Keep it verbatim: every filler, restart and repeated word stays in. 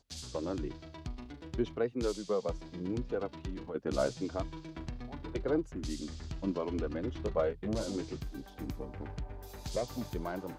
sondern leben. Wir sprechen darüber, was Immuntherapie heute leisten kann, wo ihre Grenzen liegen und warum der Mensch dabei immer im Mittelpunkt stehen sollte. Lasst uns gemeinsam